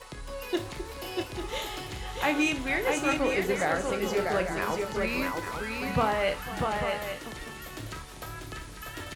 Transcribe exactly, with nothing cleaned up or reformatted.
I mean, weird as circle is embarrassing because you have to like mouth breathe, but but.